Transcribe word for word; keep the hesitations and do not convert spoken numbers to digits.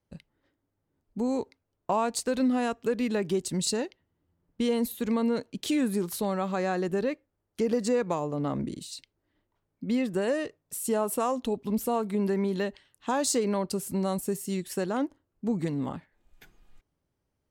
Bu ağaçların hayatlarıyla geçmişe, bir enstrümanı iki yüz yıl sonra hayal ederek geleceğe bağlanan bir iş. Bir de siyasal, toplumsal gündemiyle her şeyin ortasından sesi yükselen bugün var.